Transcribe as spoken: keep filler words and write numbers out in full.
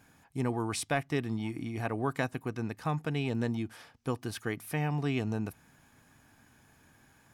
you know, were respected and you, you had a work ethic within the company, and then you built this great family, and then the